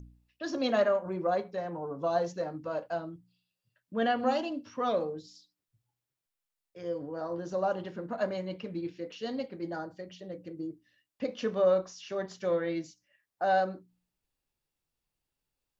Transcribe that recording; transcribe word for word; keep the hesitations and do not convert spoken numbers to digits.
Doesn't mean I don't rewrite them or revise them, but um, when I'm writing prose, it, well, there's a lot of different, I mean, it can be fiction, it can be nonfiction, it can be picture books, short stories. Um,